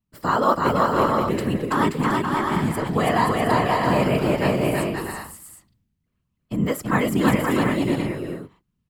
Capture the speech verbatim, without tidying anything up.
Follow up between unhappiness as well as in this part of the interview,